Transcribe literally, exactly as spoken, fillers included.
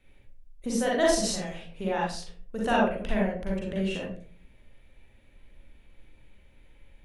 "Is that necessary?" he asked, without apparent perturbation.